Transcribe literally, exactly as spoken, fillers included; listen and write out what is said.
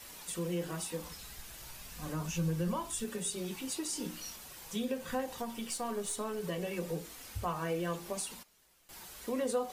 Sourire rassurant. Alors je me demande ce que signifie ceci, dit le prêtre en fixant le sol d'un œil rond, pareil à un poisson. Tous les autres